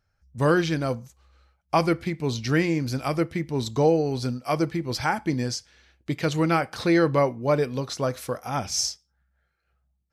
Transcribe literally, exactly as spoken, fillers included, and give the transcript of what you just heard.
version of other people's dreams and other people's goals and other people's happiness because we're not clear about what it looks like for us.